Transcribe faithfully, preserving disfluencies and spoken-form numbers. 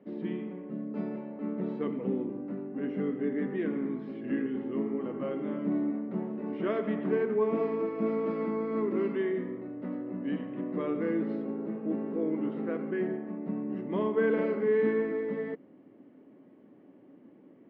Si, sommeau, mais je verrai bien s'ils ont la banane. J'habiterai Douarnenez, ville qui paraisse au fond de sa baie. Je m'en vais la ré